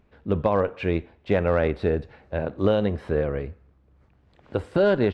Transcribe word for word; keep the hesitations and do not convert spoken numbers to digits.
laboratory-generated uh, learning theory. The third issue